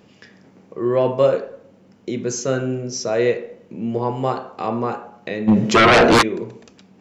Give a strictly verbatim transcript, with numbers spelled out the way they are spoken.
Robert Ibbetson Syed Mohamed Ahmed and Gerard Ee